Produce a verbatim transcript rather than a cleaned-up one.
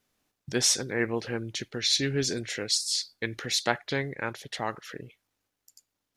This enabled him to pursue his interests in prospecting and photography.